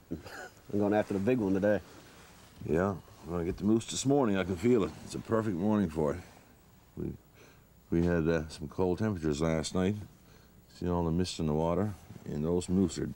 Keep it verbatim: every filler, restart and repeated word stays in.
I'm going after the big one today. Yeah, when I get the moose this morning, I can feel it. It's a perfect morning for it. We, we had uh, some cold temperatures last night. See all the mist in the water, and those moose are